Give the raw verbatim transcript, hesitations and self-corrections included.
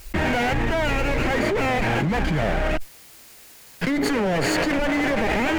いつも隙間にいれば